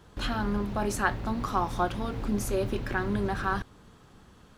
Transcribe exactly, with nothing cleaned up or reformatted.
ทางบริษัทต้องขอขอโทษคุณเซฟอีกครั้งหนึ่งนะคะ